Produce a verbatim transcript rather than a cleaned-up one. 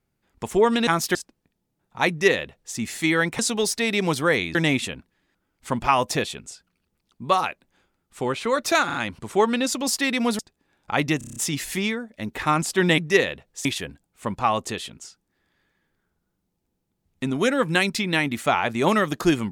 Before Minnetonka, I did see fear and Kissable Stadium was raised in our nation from politicians. But for a short time before Municipal Stadium was raised, I did see fear and consternation did nation from politicians. In the winter of nineteen ninety-five, the owner of the Cleveland